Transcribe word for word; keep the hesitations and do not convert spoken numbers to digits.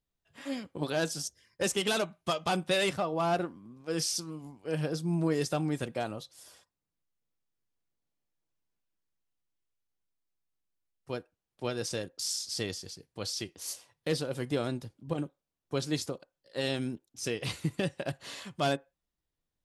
Mujer, Es, es que claro, pa- pantera y jaguar es, es muy, están muy cercanos. Puede, puede ser. Sí, sí, sí. Pues sí. Eso, efectivamente. Bueno, pues listo. Em, sí. Vale,